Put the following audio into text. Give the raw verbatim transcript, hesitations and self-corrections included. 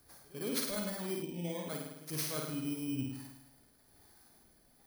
It was fun, man. We, you know, like, just fucking be